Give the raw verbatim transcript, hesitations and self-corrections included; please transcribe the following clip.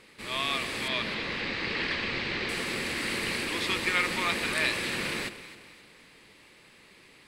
No, non posso. Devo solo tirare fuori la testa.